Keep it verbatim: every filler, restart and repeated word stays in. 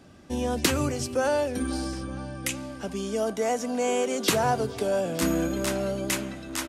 I'll do this first. I'll be your designated driver, girl.